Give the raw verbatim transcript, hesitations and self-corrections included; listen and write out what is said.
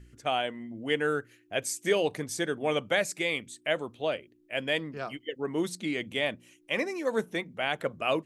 time winner. That's still considered one of the best games ever played. And then yeah. you get Rimouski again. Anything you ever think back about